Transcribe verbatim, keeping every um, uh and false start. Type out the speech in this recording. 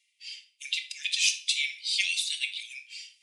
und die politischen Themen hier aus der Region